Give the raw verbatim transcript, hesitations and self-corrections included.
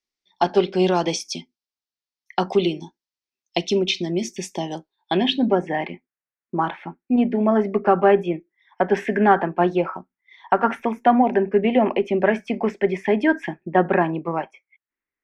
а только и радости. Акулина. Акимыч на место ставил, а наш на базаре. Марфа. Не думалось бы, кабы один, а то с Игнатом поехал. А как с толстомордым кобелем этим, прости господи, сойдется, добра не бывать.